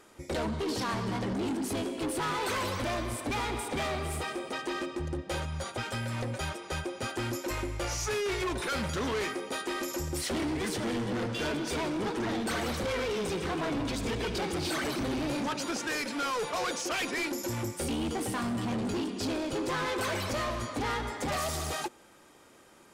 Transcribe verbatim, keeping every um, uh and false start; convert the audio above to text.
Don't be shy, let the music inside. Dance, dance, dance. See, you can do it. Swing the swing, we'll dance and we'll play. It's very easy, come on, just take a chance and show it. Watch the stage now, how exciting! See the song, can you reach it in time? Tap, tap, tap.